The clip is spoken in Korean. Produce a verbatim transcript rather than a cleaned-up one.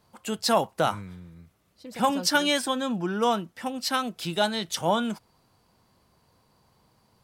조차 없다. 음. 평창에서는 물론 평창 기간을 전